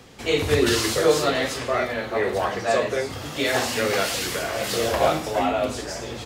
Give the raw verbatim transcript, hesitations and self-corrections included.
If it's goes on X and you're watching something, it's really not too bad. Yeah, a lot of